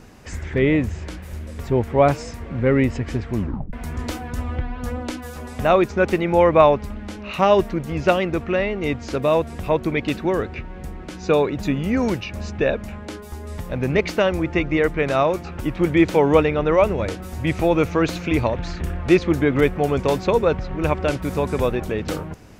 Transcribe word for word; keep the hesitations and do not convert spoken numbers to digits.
phase, so for us, very successful. Now it's not anymore about how to design the plane, it's about how to make it work. So it's a huge step, and the next time we take the airplane out, it will be for rolling on the runway, before the first flea hops. This will be a great moment also, but we'll have time to talk about it later.